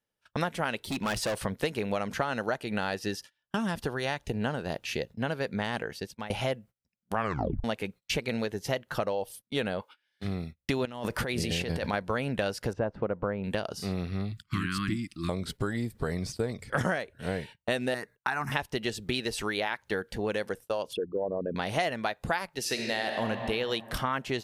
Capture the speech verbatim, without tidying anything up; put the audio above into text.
I'm not trying to keep myself from thinking. What I'm trying to recognize is I don't have to react to none of that shit. None of it matters. It's my head running like a chicken with its head cut off, you know, mm. doing all the crazy yeah. shit that my brain does because that's what a brain does. Mm-hmm. Hearts beat, lungs breathe, brains think. Right. Right. And that I don't have to just be this reactor to whatever thoughts are going on in my head. And by practicing that on a daily, conscious,